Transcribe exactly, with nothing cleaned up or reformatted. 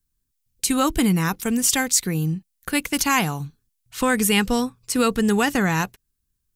To open an app from the Start screen, click the tile. For example, to open the Weather app,